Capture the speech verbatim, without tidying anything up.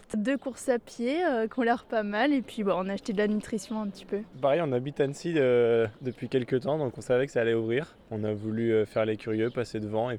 Deux courses à pied euh, qui ont l'air pas mal et puis bah, on a acheté de la nutrition un petit peu. Pareil, on habite Annecy euh, depuis quelques temps, donc on savait que ça allait ouvrir. On a voulu euh, faire les curieux, passer devant et